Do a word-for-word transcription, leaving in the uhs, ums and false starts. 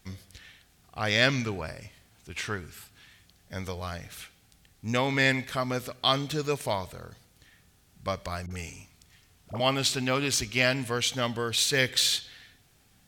I am the way, the truth, and the life. No man cometh unto the Father but by me. I want us to notice again verse number six.